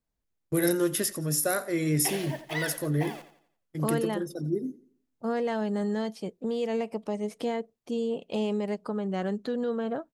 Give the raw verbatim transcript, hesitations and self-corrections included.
Buenas noches, ¿cómo está? Eh, sí, hablas con él. ¿En qué te puedo Hola, servir? hola, buenas noches. Mira, lo que pasa es que a ti eh, me recomendaron tu número